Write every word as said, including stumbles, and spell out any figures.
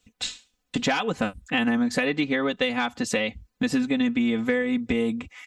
to chat with them, and I'm excited to hear what they have to say. This is going to be a very big